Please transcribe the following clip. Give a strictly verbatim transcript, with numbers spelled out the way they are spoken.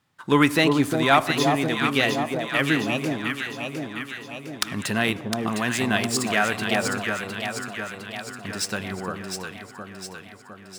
Lord, we thank you for the opportunity that we get every week and tonight on Wednesday nights to gather together and to study your word.